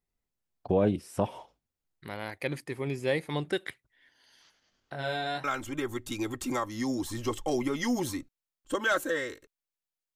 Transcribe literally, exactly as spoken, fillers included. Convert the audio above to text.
كويس صح. ما انا هتكلم في التليفون ازاي فمنطقي. آه. balance with everything. Everything have use. It's just how you use it. So me I say